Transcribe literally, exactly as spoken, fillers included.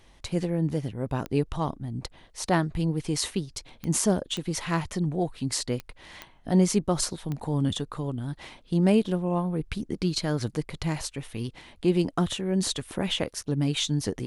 hither and thither about the apartment, stamping with his feet in search of his hat and walking-stick, and as he bustled from corner to corner, he made Laurent repeat the details of the catastrophe, giving utterance to fresh exclamations at the